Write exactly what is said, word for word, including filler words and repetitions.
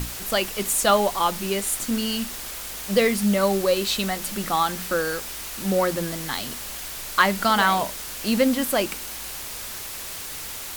It's like, it's so obvious to me. There's no way she meant to be gone for more than the night. I've gone right. out, even just like,